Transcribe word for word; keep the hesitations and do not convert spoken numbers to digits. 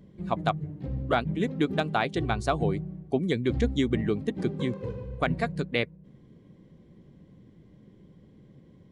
học tập. Đoạn clip được đăng tải trên mạng xã hội cũng nhận được rất nhiều bình luận tích cực như khoảnh khắc thật đẹp,